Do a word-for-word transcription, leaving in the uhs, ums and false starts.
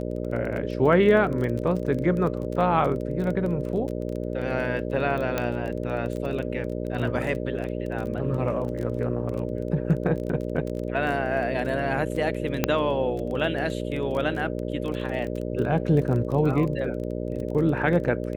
آه شويه من طاسه الجبنه وتحطها على الفطيره كده من فوق. آه، انت لا لا لا لا انت ستايلك جامد. انا بحب الاكل ده يا عامه. نهار ابيض يا نهار ابيض. انا يعني انا هات لي اكل من ده ولن اشكي ولن ابكي طول حياتي. الاكل كان قوي اه جدا، يعني كل حاجه كانت